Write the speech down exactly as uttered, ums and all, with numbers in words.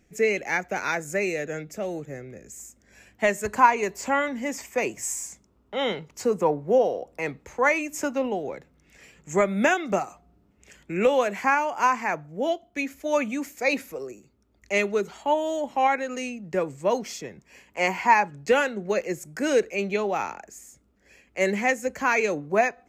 did after Isaiah done told him this. Hezekiah turned his face mm, to the wall and prayed to the Lord. Remember, Lord, how I have walked before you faithfully and with wholeheartedly devotion, and have done what is good in your eyes. And Hezekiah wept